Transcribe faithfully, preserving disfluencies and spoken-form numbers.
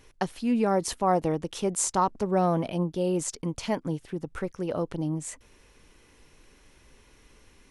A few yards farther, the kids stopped the roan and gazed intently through the prickly openings.